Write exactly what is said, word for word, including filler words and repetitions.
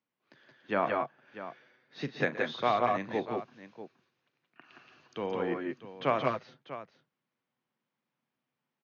Ja, ja, ja sitten kun saat niinku, niinku toi, toi saat, saat